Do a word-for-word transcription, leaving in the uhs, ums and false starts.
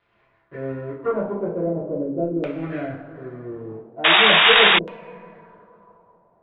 Eh, con nosotros estaremos comentando algunas, eh, algunas cosas